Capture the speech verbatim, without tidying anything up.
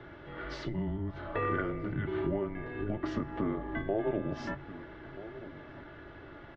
smooth, and if one looks at the models